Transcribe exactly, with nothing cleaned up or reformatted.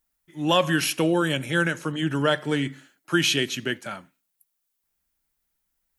Love your story and hearing it from you directly. Appreciate you big time.